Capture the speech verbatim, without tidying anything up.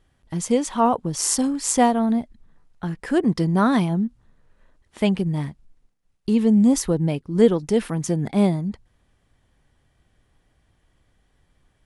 as his heart was so set on it, I couldn't deny him, thinking that even this would make little difference in the end.